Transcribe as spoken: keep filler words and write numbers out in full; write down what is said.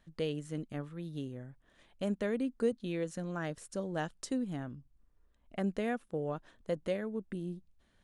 days in every year, and thirty good years in life still left to him, and therefore that there would be